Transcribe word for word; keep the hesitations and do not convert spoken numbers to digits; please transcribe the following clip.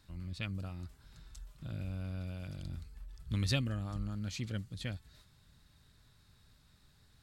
Non mi sembra eh, non mi sembra una, una, una cifra, cioè